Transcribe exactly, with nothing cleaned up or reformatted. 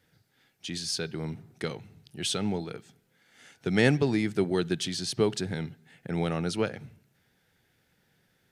Jesus said to him, "Go, your son will live." The man believed the word that Jesus spoke to him and went on his way.